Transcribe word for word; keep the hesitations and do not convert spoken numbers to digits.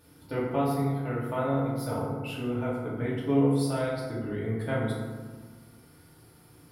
After passing her final exam, she will have a Bachelor of Science degree in chemistry.